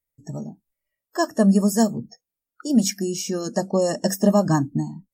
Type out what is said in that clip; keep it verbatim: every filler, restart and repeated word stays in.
Как там его зовут? Имечко еще такое экстравагантное.